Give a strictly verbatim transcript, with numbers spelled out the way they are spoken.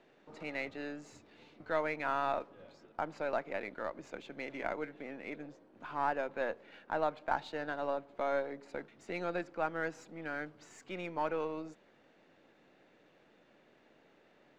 Teenagers growing up, I'm so lucky I didn't grow up with social media. It would have been even harder, but I loved fashion and I loved Vogue. So seeing all those glamorous, you know, skinny models,